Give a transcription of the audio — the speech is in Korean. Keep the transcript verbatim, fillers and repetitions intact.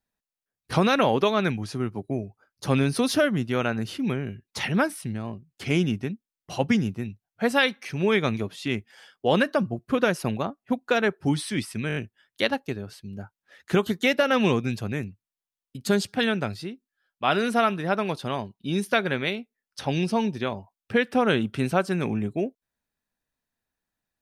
변화를 얻어가는 모습을 보고 저는 소셜미디어라는 힘을 잘만 쓰면 개인이든 법인이든 회사의 규모에 관계없이 원했던 목표 달성과 효과를 볼 수 있음을 깨닫게 되었습니다. 그렇게 깨달음을 얻은 저는 이천십팔 년 당시 많은 사람들이 하던 것처럼 인스타그램에 정성 들여 필터를 입힌 사진을 올리고